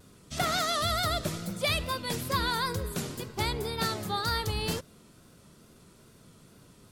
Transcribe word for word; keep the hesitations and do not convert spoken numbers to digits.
Bob, Jacob and Sons depended on farming.